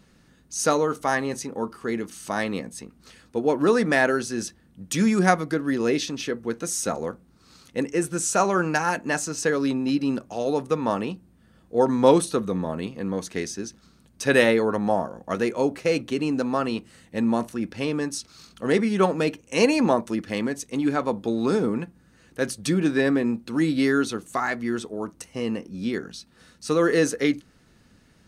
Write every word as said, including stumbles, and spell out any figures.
seller financing, or creative financing. But what really matters is, do you have a good relationship with the seller? And is the seller not necessarily needing all of the money or most of the money in most cases today or tomorrow? Are they okay getting the money in monthly payments? Or maybe you don't make any monthly payments and you have a balloon that's due to them in three years or five years or ten years. So there is a